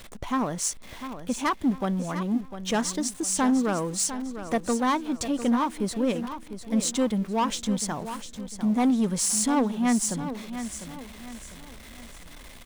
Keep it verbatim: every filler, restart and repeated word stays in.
the palace. It happened one morning, just as the sun rose, that the lad had taken off his wig and stood and washed himself, and then he was so handsome.